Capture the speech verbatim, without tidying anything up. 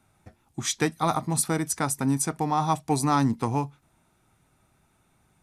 Už teď ale atmosférická stanice pomáhá v poznání toho,